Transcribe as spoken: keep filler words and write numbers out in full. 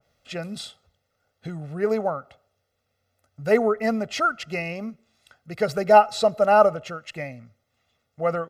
Christians who really weren't. They were in the church game because they got something out of the church game. Whether